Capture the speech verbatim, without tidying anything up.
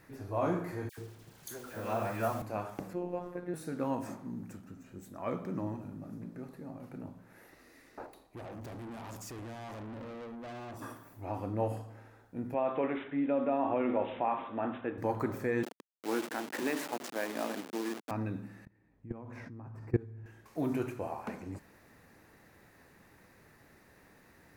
Wolke. Ja, ja, am Tag. So, bei Düsseldorf. Das sind Alpen, ne? Man wird ja Alpen, ne? Ja, und dann in den achtziger Jahren äh, war, waren noch ein paar tolle Spieler da. Holger Fach, Manfred Bockenfeld, Wolfgang Kleff hat zwei Jahre im Tor gestanden, Jörg Schmatke. Und das war eigentlich